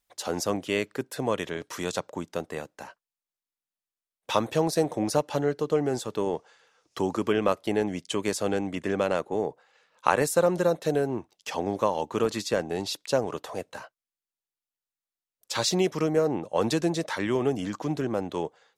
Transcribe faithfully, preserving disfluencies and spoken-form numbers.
전성기의 끄트머리를 부여잡고 있던 때였다. 반평생 공사판을 떠돌면서도 도급을 맡기는 위쪽에서는 믿을만하고 아랫사람들한테는 경우가 어그러지지 않는 십장으로 통했다. 자신이 부르면 언제든지 달려오는 일꾼들만도